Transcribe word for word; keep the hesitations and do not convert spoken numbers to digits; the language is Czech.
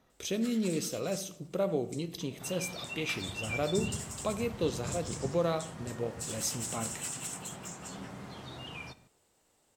Přemění-li se les úpravou vnitřních cest a pěšin v zahradu, pak je to zahradní obora nebo lesní park.